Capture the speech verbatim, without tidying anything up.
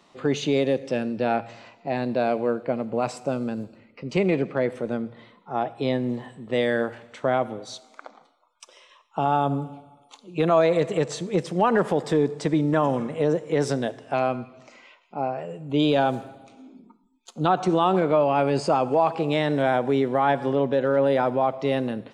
appreciate it, and uh, and uh, we're going to bless them and continue to pray for them uh, in their travels. Um, you know, it, it's it's wonderful to to be known, isn't it? Um, uh, the um, not too long ago, I was uh, walking in. Uh, we arrived a little bit early. I walked in and